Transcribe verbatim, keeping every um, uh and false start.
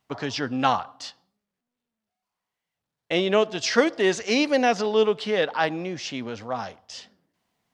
because you're not. And you know what the truth is? Even as a little kid, I knew she was right.